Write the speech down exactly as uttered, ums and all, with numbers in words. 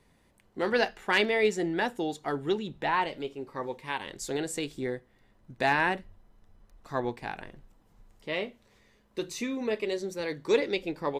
Remember that primaries and methyls are really bad at making carbocations. So I'm going to say here, bad carbocation. Okay? The two mechanisms that are good at making carbocations